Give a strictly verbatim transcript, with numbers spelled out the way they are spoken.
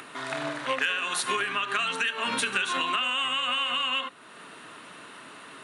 Ideą swój ma każdy on czy też ona.